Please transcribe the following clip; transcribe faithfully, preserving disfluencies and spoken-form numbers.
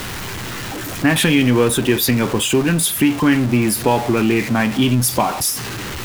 National University of Singapore students frequent these popular late-night eating spots.